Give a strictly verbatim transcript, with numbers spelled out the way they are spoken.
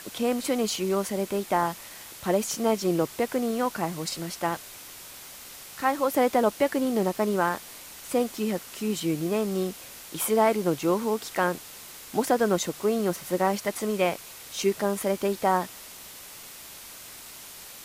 刑務所に収容されていたパレスチナ人ろっぴゃくにんを解放しました。解放されたろっぴゃくにんの中には、せんきゅうひゃくきゅうじゅうにねんにイスラエルの情報機関モサドの職員を殺害した罪で収監されていた